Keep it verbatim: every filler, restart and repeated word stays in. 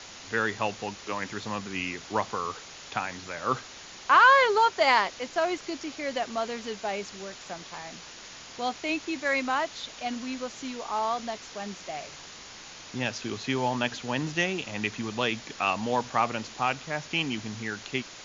very helpful going through some of the rougher times there. I love that. It's always good to hear that mother's advice works sometime. Well, thank you very much, and we will see you all next Wednesday. Yes, we will see you all next Wednesday, and if you would like uh, more Providence podcasting, you can hear Kate